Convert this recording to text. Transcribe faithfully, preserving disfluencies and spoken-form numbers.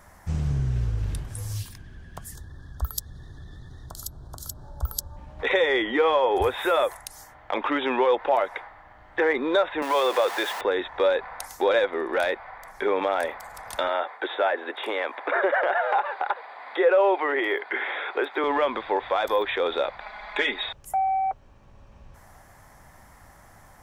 Hey, yo, what's up? I'm cruising Royal Park. There ain't nothing royal about this place, but whatever, right? Who am I? Uh, besides the champ. Get over here. Let's do a run before five oh shows up. Peace.